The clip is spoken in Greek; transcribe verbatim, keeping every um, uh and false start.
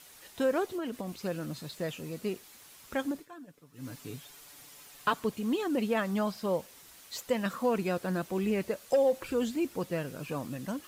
Το ερώτημα λοιπόν που θέλω να σας θέσω, γιατί πραγματικά με προβληματίζει. Από τη μία μεριά νιώθω στεναχώρια όταν απολύεται οποιοσδήποτε εργαζόμενος,